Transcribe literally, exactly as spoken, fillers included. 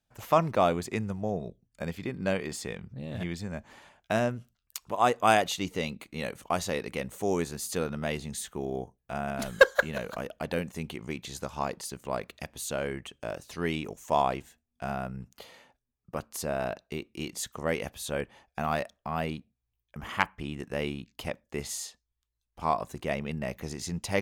The fun guy was in the mall, and if you didn't notice him, yeah. he was in there. Um, but I, I actually think, you know, I say it again, four is a, still an amazing score. Um, you know, I, I don't think it reaches the heights of like episode uh, three or five. Um, but uh, it, it's a great episode, and I I am happy that they kept this part of the game in there because it's integral